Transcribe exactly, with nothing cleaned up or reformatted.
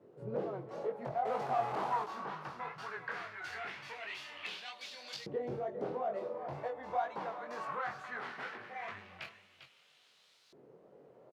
None. If you ever come close, you can smoke with a gun, your gun buddy. Now we doing the game like we run it. Everybody up in this rap shit.